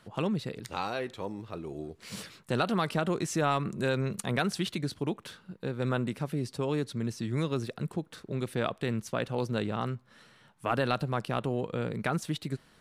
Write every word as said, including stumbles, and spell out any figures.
Hallo Michael. Hi Tom, hallo. Der Latte Macchiato ist ja ähm, ein ganz wichtiges Produkt, äh, wenn man die Kaffeehistorie, zumindest die jüngere, sich anguckt. Ungefähr ab den zweitausender Jahren war der Latte Macchiato äh, ein ganz wichtiges